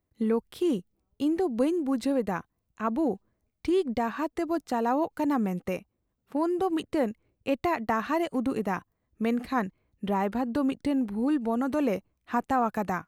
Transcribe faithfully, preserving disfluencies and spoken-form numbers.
ᱞᱚᱠᱽᱠᱷᱤ, ᱤᱧ ᱫᱚ ᱵᱟᱹᱧ ᱵᱩᱡᱷᱟᱹᱣ ᱮᱫᱟ ᱟᱵᱩ ᱴᱷᱤᱠ ᱰᱟᱦᱟᱨ ᱛᱮᱵᱚ ᱪᱟᱞᱟᱣᱚᱜ ᱠᱟᱱᱟ ᱢᱮᱱᱛᱮ ᱾ ᱯᱷᱳᱱ ᱫᱚ ᱢᱤᱫᱴᱟᱝ ᱮᱴᱟᱜ ᱰᱟᱦᱟᱨᱮ ᱩᱫᱩᱜ ᱮᱫᱟ ᱢᱮᱱᱠᱷᱟᱱ ᱰᱨᱟᱭᱵᱷᱟᱨ ᱫᱚ ᱢᱤᱫᱴᱟᱝ ᱵᱷᱩᱞ ᱵᱚᱱᱚᱫᱚᱞᱮ ᱦᱟᱛᱟᱣ ᱟᱠᱟᱫᱟ ᱾